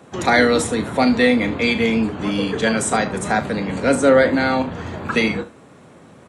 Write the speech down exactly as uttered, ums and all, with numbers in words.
tirelessly funding and aiding the genocide that's happening in Gaza right now. They